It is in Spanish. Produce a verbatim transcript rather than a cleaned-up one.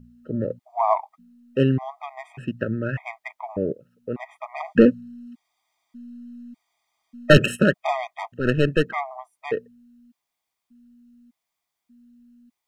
como, wow, el mundo necesita más gente como vos, honestamente. Exacto, pero gente como usted.